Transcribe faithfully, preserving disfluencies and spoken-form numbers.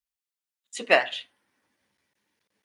Süper.